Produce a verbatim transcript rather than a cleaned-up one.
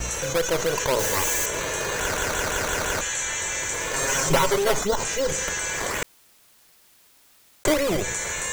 ثبت القوة. بعض الناس يحسب